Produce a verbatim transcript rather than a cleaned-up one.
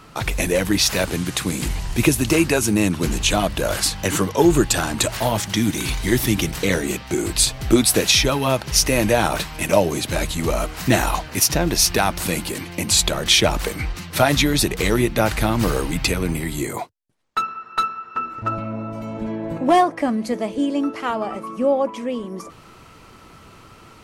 And every step in between. Because the day doesn't end when the job does. And from overtime to off-duty, you're thinking Ariat boots. Boots that show up, stand out, and always back you up. Now, it's time to stop thinking and start shopping. Find yours at ariat dot com or a retailer near you. Welcome to the healing power of your dreams.